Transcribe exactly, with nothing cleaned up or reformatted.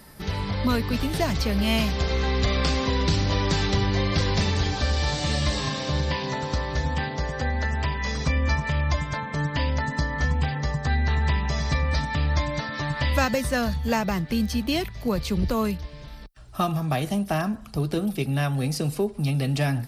Mời quý thính giả chờ nghe. Và bây giờ là bản tin chi tiết của chúng tôi. Hôm hai mươi bảy tháng tám, Thủ tướng Việt Nam Nguyễn Xuân Phúc nhận định rằng